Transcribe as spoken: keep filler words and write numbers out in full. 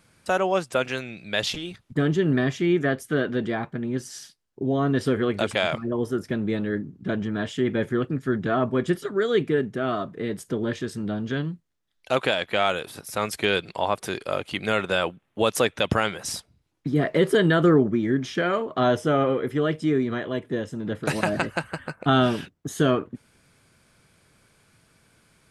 title was? Dungeon Meshi? Dungeon Meshi, that's the, the Japanese one. So if you're looking for okay. titles, it's going to be under Dungeon Meshi. But if you're looking for dub, which it's a really good dub, it's Delicious in Dungeon. Okay, got it. Sounds good. I'll have to uh, keep note of that. What's like the premise? Yeah, it's another weird show. Uh, so if you liked you, you might like this in a different way. Um, so